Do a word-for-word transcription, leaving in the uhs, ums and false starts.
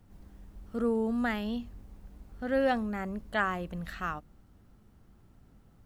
รู้ไหมเรื่องนั้นกลายเป็นข่าว